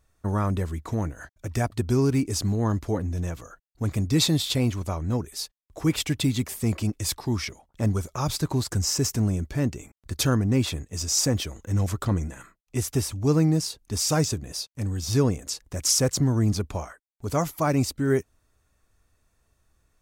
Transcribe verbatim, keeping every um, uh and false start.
around every corner, adaptability is more important than ever. When conditions change without notice, quick strategic thinking is crucial. And with obstacles consistently impending, determination is essential in overcoming them. It's this willingness, decisiveness, and resilience that sets Marines apart. With our fighting spirit,